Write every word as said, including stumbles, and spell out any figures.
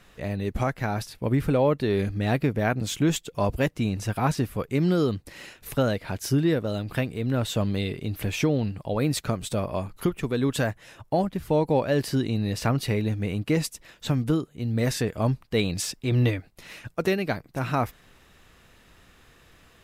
er en podcast, hvor vi får lov at øh, mærke verdens lyst og oprigtige interesse for emnet. Frederik har tidligere været omkring emner som øh, inflation, overenskomster og kryptovaluta, og det foregår altid en øh, samtale med en gæst, som ved en masse om dagens emne. Og denne gang, der har